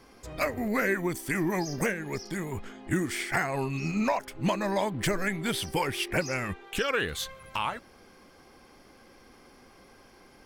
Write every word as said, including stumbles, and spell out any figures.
Away with you, away with you. You shall not monologue during this voice demo. Curious. I...